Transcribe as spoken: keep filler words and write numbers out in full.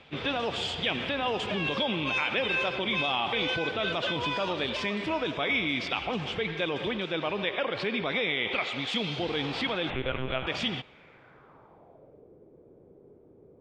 Antena dos y Antena dos punto com, Alerta Tolima, el portal más consultado del centro del país. La fanpage de los dueños del Barón de R C N Ibagué. Transmisión por encima del primer lugar de cinco.